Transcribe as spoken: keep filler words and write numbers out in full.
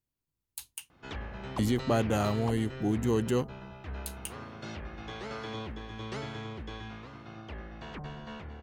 Ìyípadà àwọn ipò ojú ọjọ́.